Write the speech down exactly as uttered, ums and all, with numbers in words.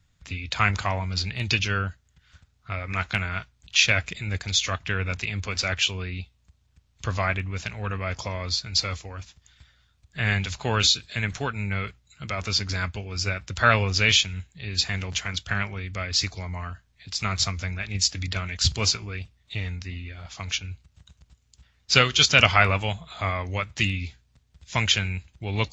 the time column as an integer. Uh, I'm not going to check in the constructor that the input's actually provided with an order by clause and so forth. And of course, an important note about this example is that the parallelization is handled transparently by S Q L M R. It's not something that needs to be done explicitly in the uh, function. So just at a high level, uh, what the function will look